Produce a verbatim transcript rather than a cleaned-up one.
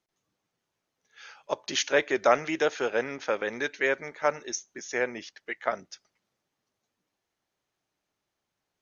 Ob die Strecke dann wieder für Rennen verwendet werden kann, ist bisher nicht bekannt.